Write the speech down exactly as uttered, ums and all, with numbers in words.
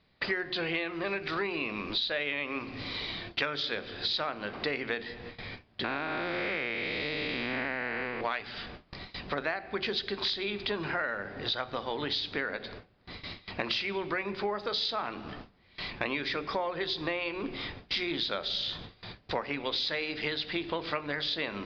appeared to him in a dream, saying, Joseph, son of David, do not wife, for that which is conceived in her is of the Holy Spirit. And she will bring forth a son, and you shall call his name Jesus, for he will save his people from their sins.